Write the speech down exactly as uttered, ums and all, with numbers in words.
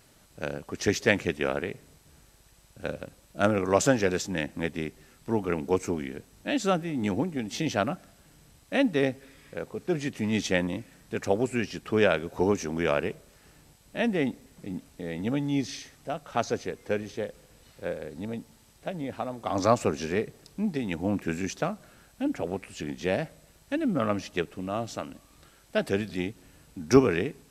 그 제시된 캐디아리 아메리카 로스앤젤레스네 내디 프로그램 고추기 엔스한테 일본군 신샤나 엔데 그 뜻이 뒤니 전에 그 저부수지 도야 그거 중요하리 엔데 니们니 다 가서체 더리체 니们단이 하나만 강상 소리지 근데 일본 교주시다 엔 저부수지 이제 엔 면함식 때 투나 삼네 다 더리디 두버리